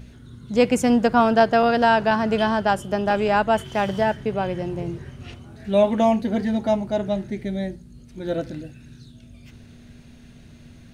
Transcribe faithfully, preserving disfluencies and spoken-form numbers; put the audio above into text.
ਜੇ ਕਿਸੇ ਨੂੰ ਦਿਖਾਉਂਦਾ ਤਾਂ ਉਹ ਅਗਲਾ ਗਾਹਾਂ ਦੀ ਗਾਹਾਂ ਦੱਸ ਦਿੰਦਾ ਵੀ ਆਹ ਪਾਸੇ ਚੜ੍ਹ ਜਾ, ਆਪੇ ਵਗ ਜਾਂਦੇ ਨੇ। ਲੋਕਡਾਊਨ 'ਚ ਫਿਰ ਜਦੋਂ ਕੰਮ ਕਾਰ ਬੰਦ ਸੀ ਕਿਵੇਂ ਗੁਜ਼ਾਰਾ ਚੱਲਿਆ?